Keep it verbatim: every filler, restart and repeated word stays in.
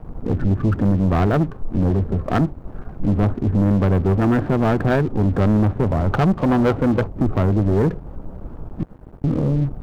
zum zuständigen Wahlamt, meldest das an und sagst, ich nehme bei der Bürgermeisterwahl teil und dann machst du Wahlkampf und dann wirst du im besten Fall gewählt.